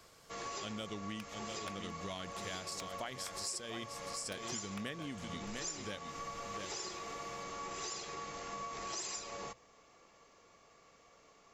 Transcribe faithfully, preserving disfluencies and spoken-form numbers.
Another week, another, another broadcast. Suffice to say that to the many of you that, that